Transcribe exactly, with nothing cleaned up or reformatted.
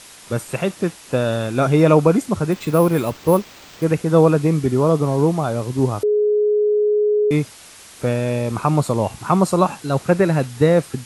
بس حته آه، لا هي لو باريس ما خدتش دوري الابطال كده كده ولا ديمبلي ولا دوناروما هياخدوها. ايه في محمد صلاح محمد صلاح لو خد الهداف